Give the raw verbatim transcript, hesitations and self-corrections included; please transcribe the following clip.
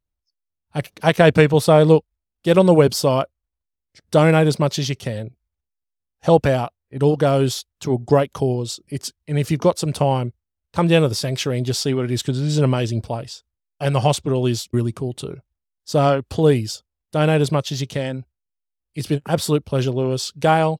Okay, people, so look, get on the website, donate as much as you can, help out. It all goes to a great cause. It's and if you've got some time, come down to the sanctuary and just see what it is, because it is an amazing place. And the hospital is really cool too. So please, donate as much as you can. It's been an absolute pleasure, Lewis. Gail,